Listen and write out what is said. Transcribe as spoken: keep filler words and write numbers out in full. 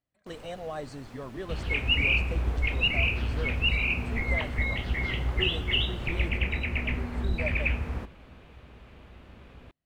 Analyzes your real estate deals taking into account reserves, true cash flow, including depreciation, and your true net